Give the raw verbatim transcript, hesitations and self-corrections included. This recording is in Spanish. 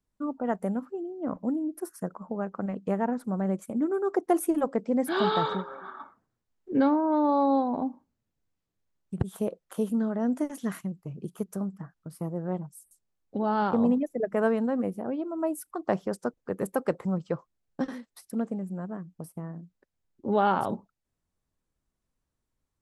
No, espérate, no fue un niño. Un niñito se acercó a jugar con él y agarra a su mamá y le dice, no, no, no, ¿qué tal si lo que tienes es contagio? ¡Ah! No. Y dije, qué ignorante es la gente y qué tonta, o sea, de veras. Que mi Wow. niño se lo quedó viendo y me decía, oye, mamá, es contagioso esto que, esto que tengo yo. Pues tú no tienes nada, o sea, es un- Wow.